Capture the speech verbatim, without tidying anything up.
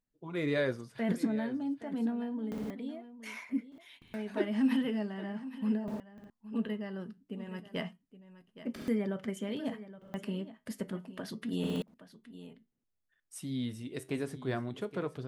Una iría a esos, iría a esos. Personalmente a mí no me molestaría que mi pareja me regalara una, un regalo tiene maquillaje. Que pues ella lo apreciaría, ya que pues te preocupa su piel. Sí, sí, es que ella se cuida mucho, pero pues